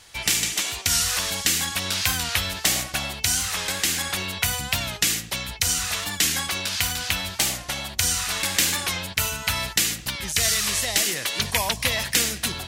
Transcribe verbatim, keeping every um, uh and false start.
Miséria, miséria, em qualquer canto.